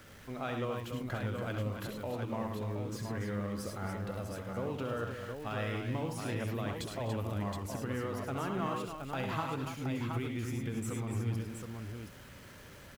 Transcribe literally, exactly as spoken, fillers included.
I loved kind of I loved all the Marvel superheroes, and as I got older, I mostly have liked all of the Marvel superheroes, and I'm not. I haven't really previously been someone who's